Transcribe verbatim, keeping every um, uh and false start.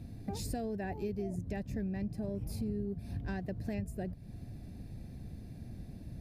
so that it is detrimental to uh, the plants like